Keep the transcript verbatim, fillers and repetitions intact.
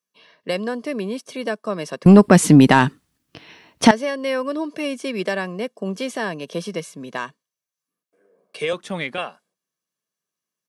렘넌트 미니스트리 닷컴에서 등록받습니다. 자세한 내용은 홈페이지 위다락넷 공지사항에 게시됐습니다. 개혁청회가